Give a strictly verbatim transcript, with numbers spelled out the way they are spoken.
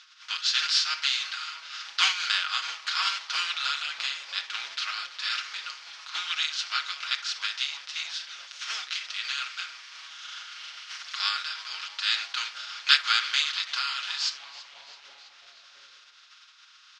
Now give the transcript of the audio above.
Senza vita, donne am canto l'alagene tutra terminum, curis vagor expeditis, fugit in ermem. Quale portentum, neque militaris.